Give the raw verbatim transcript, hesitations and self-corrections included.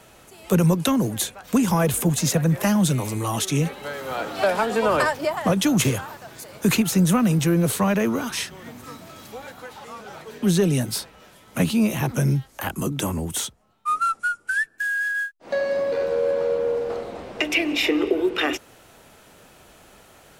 But at McDonald's, we hired forty-seven thousand of them last year. Thank you very much. So, how's your night? Uh, yeah. Like George here, who keeps things running during a Friday rush. Resilience, making it happen at McDonald's. Attention all passengers.